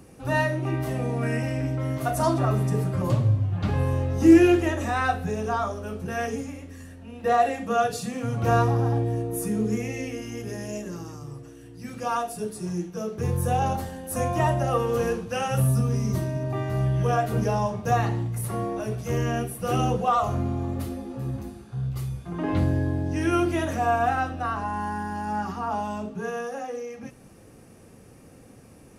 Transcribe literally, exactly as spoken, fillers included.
I told you I was difficult. You can have it on the plate, Daddy, but you got to eat it all. You got to take the bitter together with the sweet. When your back's against the wall, you can have my heart, baby.